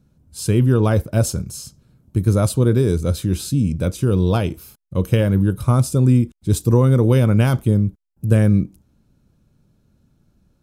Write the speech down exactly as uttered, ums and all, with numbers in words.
Save your life essence, because that's what it is. That's your seed. That's your life. Okay. And if you're constantly just throwing it away on a napkin, then